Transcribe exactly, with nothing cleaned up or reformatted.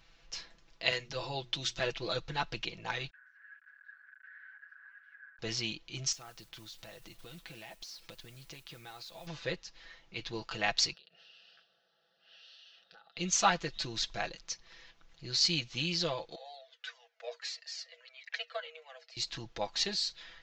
and the whole tools palette will open up again. Now you're busy inside the tools palette. It won't collapse, but when you take your mouse off of it, it will collapse again. Now, inside the tools palette, you'll see these are all toolboxes, and when you click on any one of these toolboxes,